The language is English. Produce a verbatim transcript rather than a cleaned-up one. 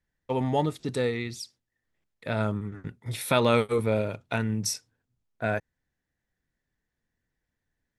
So on one of the days, um, he fell over and uh,